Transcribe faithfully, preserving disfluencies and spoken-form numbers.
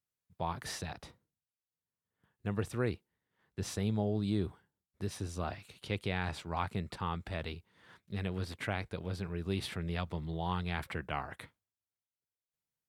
box set. Number three, The Same Old You. This is like kick-ass rockin' Tom Petty, and it was a track that wasn't released from the album Long After Dark.